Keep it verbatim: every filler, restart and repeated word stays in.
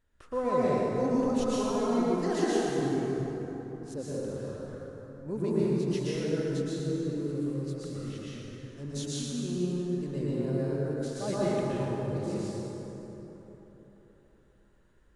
Pray, who prescribed this for you? Said the doctor, moving his chair to his position, and speaking in a rather excited voice.